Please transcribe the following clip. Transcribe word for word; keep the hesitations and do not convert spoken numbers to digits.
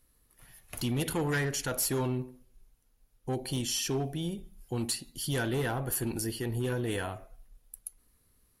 Die Metrorail-Stationen Okeechobee und Hialeah befinden sich in Hialeah.